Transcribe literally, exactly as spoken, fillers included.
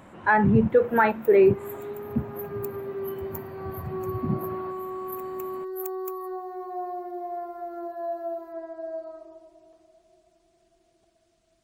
and he took my place.